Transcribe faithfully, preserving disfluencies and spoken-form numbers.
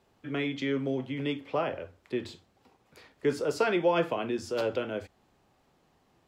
made you a more unique player? Did because uh, certainly what I find is uh, I don't know if